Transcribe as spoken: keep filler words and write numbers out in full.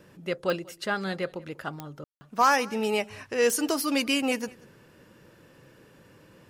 de politician în Republica Moldova. Vai de mine, sunt o sumedenie de